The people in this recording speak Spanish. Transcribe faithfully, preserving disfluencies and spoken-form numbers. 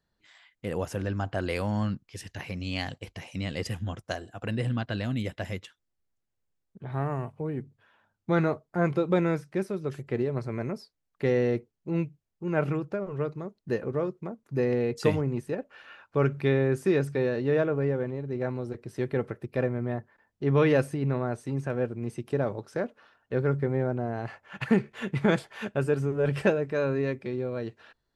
Eh, o hacer del mataleón, que ese está genial, está genial, ese es mortal. Aprendes el mataleón y ya estás hecho. Ajá, uy. Bueno, ento- bueno, es que eso es lo que quería más o menos, que un, una ruta, un roadmap de, roadmap de cómo Sí, iniciar, porque sí, es que yo ya lo veía venir, digamos, de que si yo quiero practicar M M A y voy así nomás sin saber ni siquiera boxear, yo creo que me iban a, me iban a hacer sudar cada, cada día que yo vaya.